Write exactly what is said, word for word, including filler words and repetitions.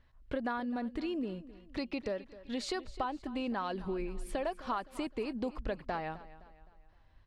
ਪ੍ਰਧਾਨ ਮੰਤਰੀ ਨੇ ਕ੍ਰਿਕਟਰ ਰਿਸ਼ਭ ਪੰਤ ਦੇ ਨਾਲ ਹੋਏ ਸੜਕ ਹਾਦਸੇ ਤੇ ਦੁੱਖ ਪ੍ਰਗਟਾਇਆ।